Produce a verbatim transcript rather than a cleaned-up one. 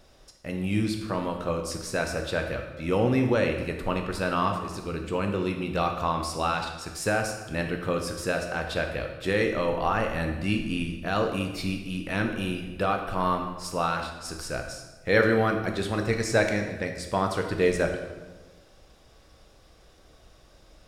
and use promo code success at checkout. The only way to get twenty percent off is to go to joindeledeme.com slash success and enter code success at checkout. J O I N D E L E T E M E dot com slash success. Hey everyone, I just want to take a second and thank the sponsor of today's episode.